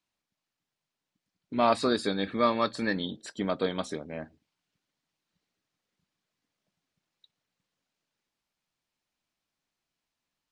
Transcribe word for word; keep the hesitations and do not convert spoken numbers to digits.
まあそうですよね。不安は常につきまといますよね。